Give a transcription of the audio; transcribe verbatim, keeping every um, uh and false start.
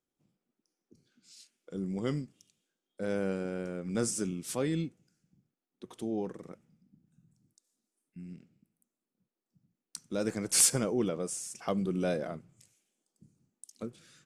المهم، آه منزل فايل دكتور. مم. لا، دي كانت في سنة أولى، بس الحمد لله يعني.